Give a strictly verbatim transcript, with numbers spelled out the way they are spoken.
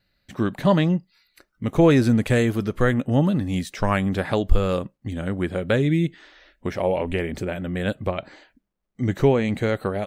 group coming. McCoy is in the cave with the pregnant woman, and he's trying to help her, you know, with her baby, which I'll, I'll get into that in a minute, but McCoy and Kirk are out